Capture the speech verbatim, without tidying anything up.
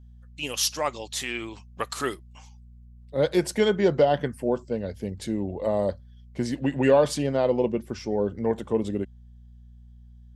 you know, struggle to recruit? Uh, it's going to be a back and forth thing, I think, too, because uh, we, we are seeing that a little bit for sure. North Dakota's a good